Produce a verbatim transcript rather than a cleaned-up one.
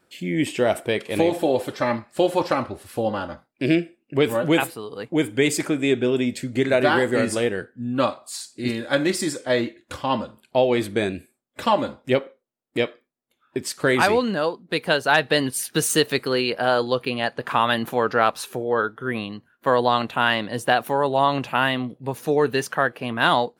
Huge draft pick. And four four for tram, four four trample for four mana. Mm-hmm. With right? with absolutely with basically the ability to get it out that of your graveyard later. Nuts. In, and this is a common. Always been common. Yep. Yep. It's crazy. I will note, because I've been specifically uh, looking at the common four drops for green for a long time, is that for a long time before this card came out,